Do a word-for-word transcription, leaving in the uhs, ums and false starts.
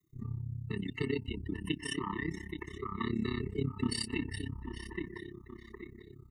Then you turn it into thick slice, and then into sticks, into sticks, into sticks.